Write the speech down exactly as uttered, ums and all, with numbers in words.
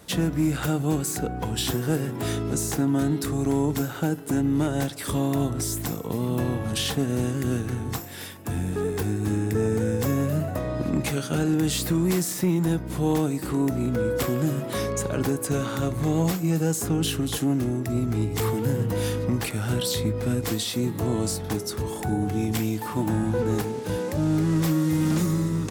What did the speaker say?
چه بی حواس عاشقه مثل من تو رو به حد مرگ خواست عاشق، که قلبش توی سینه پای کوبی میکنه، سردت هوای دستاشو جنوبی میکنه، اون که هرچی بدشی باز به تو خوبی میکنه.